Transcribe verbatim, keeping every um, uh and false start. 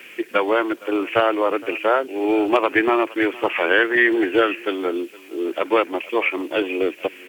دوامة الفعل ورد الفعل، ومضى بنا نطوي الصفحة هذه، ومازالت الأبواب مفتوحة من أجل